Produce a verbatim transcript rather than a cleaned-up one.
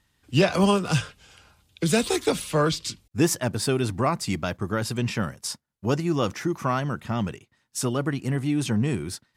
Yeah, well, is that like the first... This episode is brought to you by Progressive Insurance. Whether you love true crime or comedy, celebrity interviews or news,